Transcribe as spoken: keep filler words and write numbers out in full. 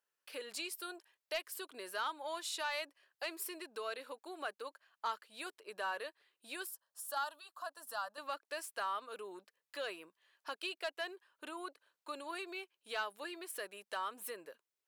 خلجی سنٛد ٹیکسُک نظام اوس شاید أمۍ سٕنٛدِ دورِ حکوٗمتُک اکھ یُتھ اِدارٕ یُس ساروٕے کھۄتہٕ زیادٕ وقتس تام روٗد قٲیِم، حٔقیٖقتن روٗد کُنوُہمہِ یا وُہمہِ صٔدی تام زِنٛدٕ۔